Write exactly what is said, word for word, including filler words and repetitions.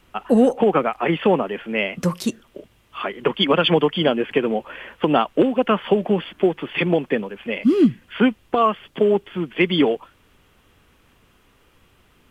効果がありそうなですね、ドキ、はい、ドキ、私もドキなんですけども、そんな大型総合スポーツ専門店のですね、うん、スーパースポーツゼビオ